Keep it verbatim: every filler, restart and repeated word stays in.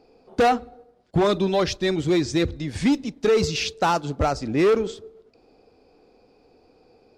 quando nós temos o exemplo de vinte e três estados brasileiros,